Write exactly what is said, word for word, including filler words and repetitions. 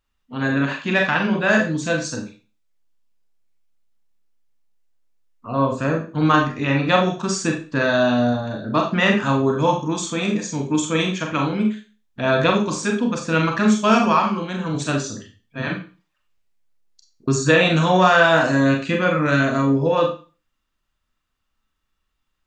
انا اللي بحكي لك عنه ده مسلسل. اه فاهم، هما يعني جابوا قصة آه، باتمان او اللي هو بروس وين، اسمه بروس وين بشكل عمومي. آه، جابوا قصته بس لما كان صغير وعملوا منها مسلسل، فاهم؟ وازاي ان هو آه، كبر، آه، او هو